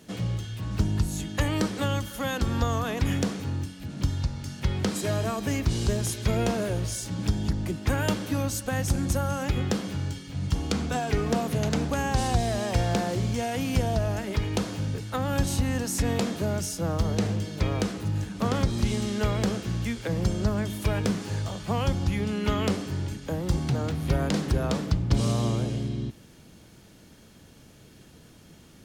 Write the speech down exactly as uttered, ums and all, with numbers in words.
'Cause you ain't no friend of mine. Said I'll leave this first. You can have your space and time. Better off anyway, yeah, yeah. But aren't you to sing the song? I hope you know you ain't no friend. I hope you know you ain't no friend of mine.